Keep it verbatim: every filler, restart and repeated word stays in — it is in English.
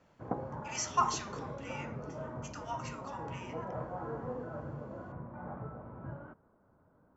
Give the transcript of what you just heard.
If it's hot, she'll complain. Need to walk, she'll complain.